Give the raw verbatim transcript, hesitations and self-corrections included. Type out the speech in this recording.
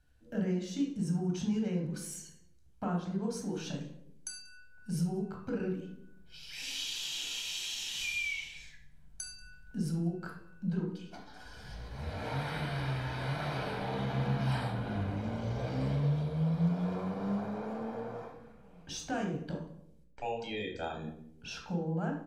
Reši zvučni rebus. Pažljivo slušaj. Zvuk prvi. Zvuk drugi. Šta je to? Podjedan. Škola?